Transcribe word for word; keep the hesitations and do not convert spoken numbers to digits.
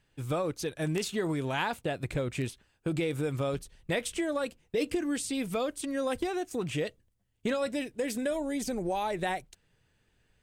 votes. And, and this year we laughed at the coaches who gave them votes. Next year, like, they could receive votes, and you're like, yeah, that's legit. You know, like, there, there's no reason why that